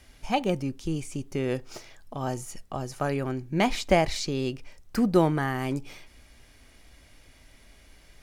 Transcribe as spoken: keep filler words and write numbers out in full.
hegedűkészítő az, az vajon mesterség, tudomány,